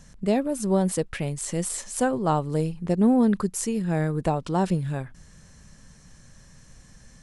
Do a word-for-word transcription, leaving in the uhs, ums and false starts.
There was once a princess so lovely that no one could see her without loving her.